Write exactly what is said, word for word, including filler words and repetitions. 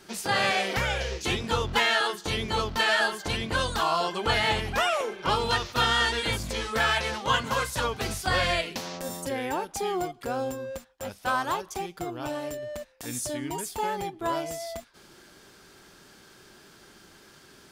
sleigh. Jingle bells, jingle bells, jingle all the way. Oh, what fun it is to ride in a one-horse open sleigh. A day or two ago, I thought I'd take a ride, and soon Miss Fanny Brice